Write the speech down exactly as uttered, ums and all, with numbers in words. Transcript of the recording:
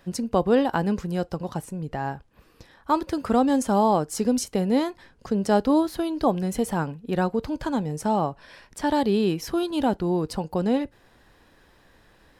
관증법을 아는 분이었던 것 같습니다. 아무튼 그러면서 지금 시대는 군자도 소인도 없는 세상이라고 통탄하면서 차라리 소인이라도 정권을